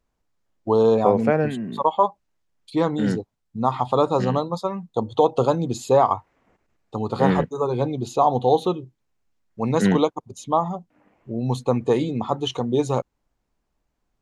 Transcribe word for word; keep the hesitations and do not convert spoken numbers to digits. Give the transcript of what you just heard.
هو ويعني مش فعلا. بصراحه فيها ميزه، امم. انها حفلاتها امم. زمان مثلا كانت بتقعد تغني بالساعه. انت متخيل حد امم. يقدر يغني بالساعه متواصل؟ والناس امم. كلها كانت بتسمعها ومستمتعين، محدش كان بيزهق.